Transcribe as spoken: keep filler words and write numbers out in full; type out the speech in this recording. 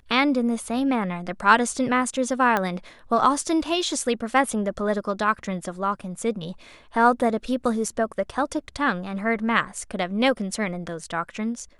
And in the same manner, the Protestant masters of Ireland, while ostentatiously professing the political doctrines of Locke and Sidney, held that a people who spoke the Celtic tongue and heard Mass could have no concern in those doctrines.